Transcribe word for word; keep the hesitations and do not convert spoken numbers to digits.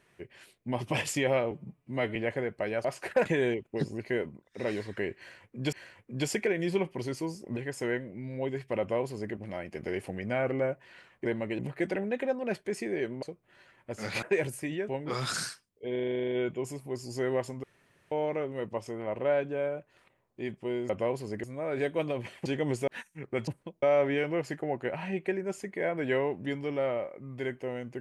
Más parecía maquillaje de payaso. Que, pues dije, rayos, ok. Yo, yo sé que al inicio los procesos ves que se ven muy disparatados, así que pues nada, intenté difuminarla y de maquillaje. Pues que terminé creando una especie de mazo, así Ajá. de arcilla, pongo. Ah, Eh, entonces pues sucede bastante. Mejor, me pasé de la raya y pues tratados, así que nada, ya cuando la chica me estaba, la chica me estaba viendo así como que, ay, qué linda se quedando, yo viéndola directamente